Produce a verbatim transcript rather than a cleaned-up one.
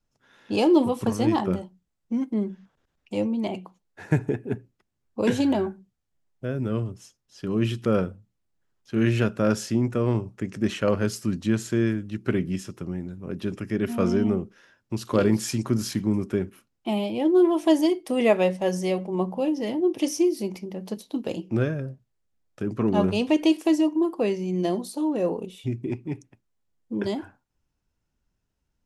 E eu não vou fazer Aproveitar. nada. Uhum. Eu me nego. Hoje não. É, não. Se hoje tá, se hoje já tá assim, então tem que deixar o resto do dia ser de preguiça também, né? Não adianta querer fazer no, nos É, eu, quarenta e cinco do segundo tempo. é, eu não vou fazer, tu já vai fazer alguma coisa? Eu não preciso, entendeu? Tá tudo bem. Né? Não tem problema. Alguém vai ter que fazer alguma coisa, e não sou eu hoje, né?